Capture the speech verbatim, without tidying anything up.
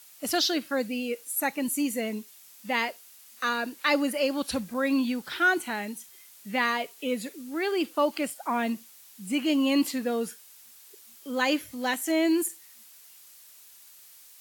especially for the second season, that um, I was able to bring you content that is really focused on digging into those life lessons